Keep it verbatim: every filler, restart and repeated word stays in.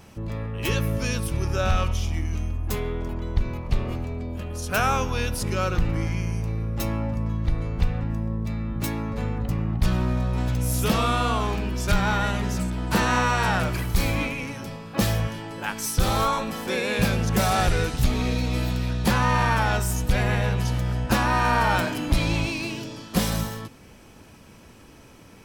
If it's without you, then it's how it's gotta be. Sometimes I feel like something's gotta give. I stand, I